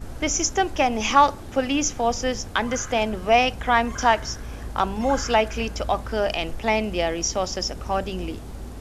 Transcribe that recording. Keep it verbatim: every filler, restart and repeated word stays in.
The system can help police forces understand where crime types are most likely to occur and plan their resources accordingly.